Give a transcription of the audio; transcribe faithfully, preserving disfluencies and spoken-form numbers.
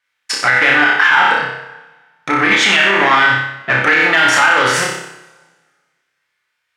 are gonna happen. But reaching everyone and breaking down silos